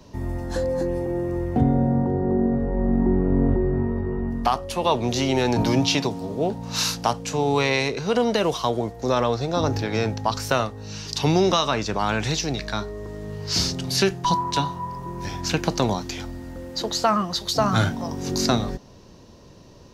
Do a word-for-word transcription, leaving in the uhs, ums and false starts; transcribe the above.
나초가 움직이면 눈치도 보고 나초의 흐름대로 가고 있구나라고 생각은 들긴 막상 전문가가 이제 말을 해주니까 좀 슬펐죠. 네, 슬펐던 것 같아요. 속상, 속상한 네, 거. 속상하고.